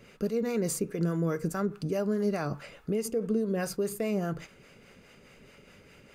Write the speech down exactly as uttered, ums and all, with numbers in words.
But it ain't a secret no more because I'm yelling it out. Mister Blue messed with Sam.